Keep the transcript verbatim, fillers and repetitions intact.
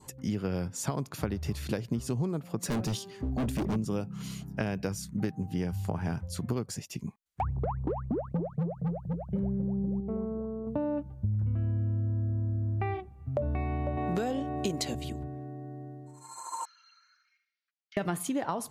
ihre Soundqualität vielleicht nicht so hundertprozentig gut wie unsere. Äh, das bitten wir vorher zu berücksichtigen. Böll Interview. Der massive Ausbau